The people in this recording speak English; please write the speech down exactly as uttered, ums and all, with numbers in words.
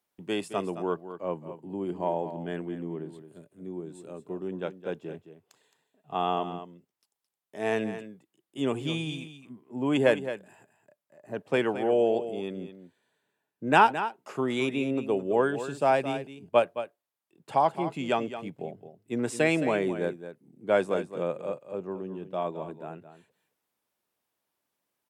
based on the work of Louis Hall, the man we knew as uh, knew as uh, Gorunjak Daje. Um, and you know, he Louis had had played a role in not, not creating the warrior society, but but talking to young people in the same way that guys like uh, uh, Gorunjak Dago had done.